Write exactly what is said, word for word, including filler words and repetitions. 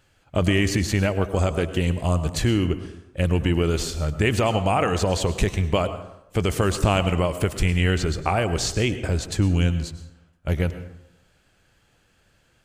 of the A C C network. We'll have that game on the tube and will be with us. Uh, Dave's alma mater is also kicking butt for the first time in about fifteen years as Iowa State has two wins again.